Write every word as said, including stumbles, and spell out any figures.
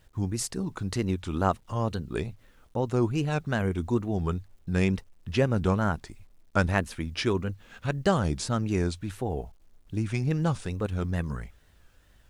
whom he still continued to love ardently, although he had married a good woman named Gemma Donati, and had three children, had died some years before, leaving him nothing but her memory.